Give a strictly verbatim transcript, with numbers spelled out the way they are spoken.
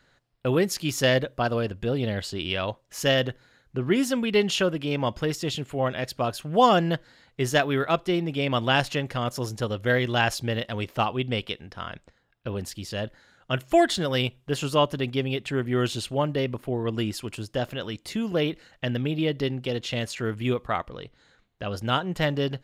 Owinski said, by the way, the billionaire C E O, said, the reason we didn't show the game on PlayStation four and Xbox One is that we were updating the game on last-gen consoles until the very last minute, and we thought we'd make it in time, Owinski said. Unfortunately, this resulted in giving it to reviewers just one day before release, which was definitely too late, and the media didn't get a chance to review it properly. That was not intended.